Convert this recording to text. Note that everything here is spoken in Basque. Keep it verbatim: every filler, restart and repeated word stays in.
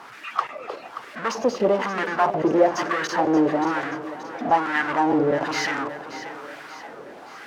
Beste zeregimen bat bilatzeko esan nirean, baina berandu berriz.